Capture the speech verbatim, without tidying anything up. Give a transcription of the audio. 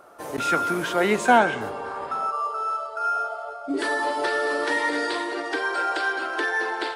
Et surtout, soyez sages.